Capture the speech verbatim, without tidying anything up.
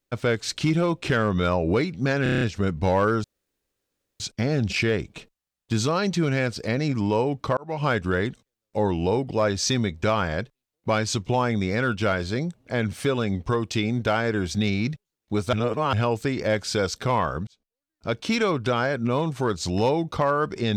F X Keto Caramel Weight Management Bars and Shake. Designed to enhance any low carbohydrate or low glycemic diet by supplying the energizing and filling protein dieters need without unhealthy excess carbs, a keto diet known for its low carb intake